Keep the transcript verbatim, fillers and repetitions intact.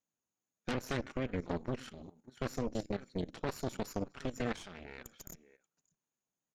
vingt-cinq rue du Gros Bouchon, soixante-dix-neuf mille trois cent soixante Prizay-la-Charrière